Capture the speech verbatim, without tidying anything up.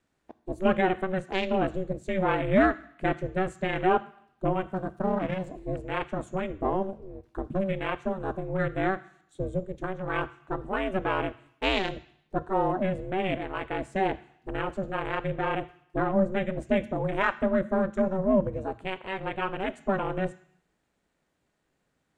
Let's look at it from this angle, as you can see right here. Catcher does stand up, going for the throw. It is his natural swing. Boom, completely natural, nothing weird there. Suzuki turns around, complains about it, and the call is made. And like I said, the announcer's not happy about it. They're always making mistakes, but we have to refer to the rule because I can't act like I'm an expert on this.